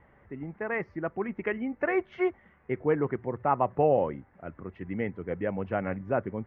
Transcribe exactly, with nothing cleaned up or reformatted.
gli interessi, la politica, gli intrecci, e quello che portava poi al procedimento che abbiamo già analizzato e